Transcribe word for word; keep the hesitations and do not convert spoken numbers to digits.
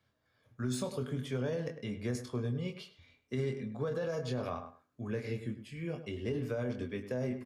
Le centre culturel et gastronomique est Guadalajara, où l'agriculture et l'élevage de bétail